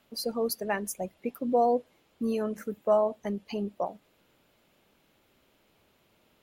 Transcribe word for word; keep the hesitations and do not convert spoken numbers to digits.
They also host events like pickleball, neon football, and paintball.